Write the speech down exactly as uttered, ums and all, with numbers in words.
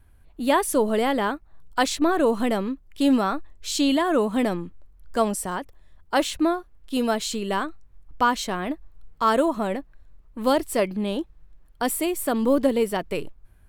या सोहळ्याला अश्मारोहणम किंवा शीलारोहणम कंसात अश्म किंवा शीला, पाषाण, आरोहण, वर चढणे असे संबोधले जाते.